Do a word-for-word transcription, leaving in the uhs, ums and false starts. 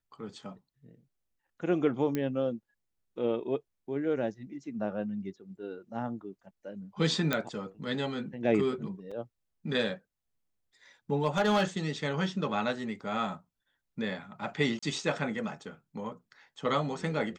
그렇죠. 그런 걸 보면은 어, 월- 월요일 아침 일찍 나가는 게 좀 더 나은 것 같다는 훨씬 낫죠. 왜냐면 생각이 그, 드는데요. 네. 뭔가 활용할 수 있는 시간이 훨씬 더 많아지니까, 네. 앞에 일찍 시작하는 게 맞죠. 뭐, 저랑 뭐 생각이 예.